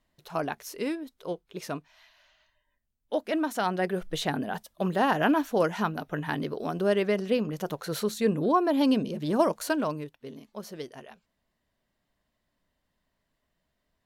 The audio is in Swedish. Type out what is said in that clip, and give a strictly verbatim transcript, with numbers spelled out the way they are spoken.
har lagts ut och liksom och en massa andra grupper känner att om lärarna får hamna på den här nivån, då är det väl rimligt att också socionomer hänger med. Vi har också en lång utbildning och så vidare.